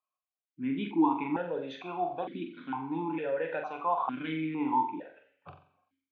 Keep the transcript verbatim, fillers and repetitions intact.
Medikuak emango dizkigu beti janneurria orekatzeko jarraibide egokiak.